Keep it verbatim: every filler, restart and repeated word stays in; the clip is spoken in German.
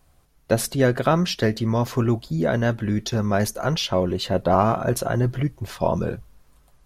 Das Diagramm stellt die Morphologie einer Blüte meist anschaulicher dar als eine Blütenformel.